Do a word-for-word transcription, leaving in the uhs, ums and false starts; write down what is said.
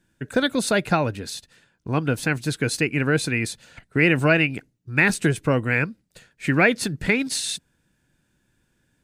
A clinical psychologist, alumna of San Francisco State University's creative writing master's program. She writes and paints